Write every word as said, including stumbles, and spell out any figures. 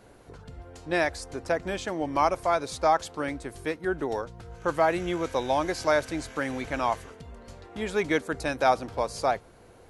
Next, the technician will modify the stock spring to fit your door, providing you with the longest lasting spring we can offer, usually good for ten thousand plus cycles.